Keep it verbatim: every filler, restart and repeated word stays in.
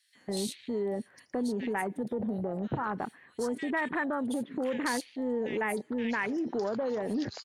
是跟你是来自不同文化的，我实在判断不出他是来自哪一国的人。